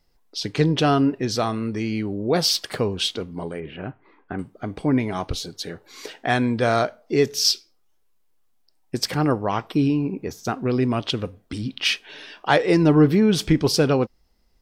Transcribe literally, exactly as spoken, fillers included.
Sekinjan is on the west coast of Malaysia. I'm I'm pointing opposites here, and uh, it's it's kind of rocky. It's not really much of a beach. I in the reviews, people said, "Oh,